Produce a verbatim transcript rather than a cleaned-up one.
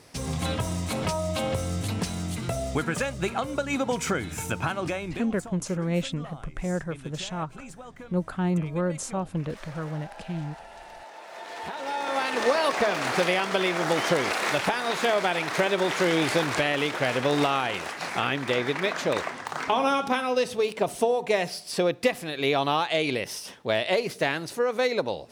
We present The Unbelievable Truth, the panel game. Tender consideration had prepared her for the shock. No kind words softened it to her when it came. Hello and welcome to The Unbelievable Truth, the panel show about incredible truths and barely credible lies. I'm David Mitchell. On our panel this week are four guests who are definitely on our A list, where A stands for available.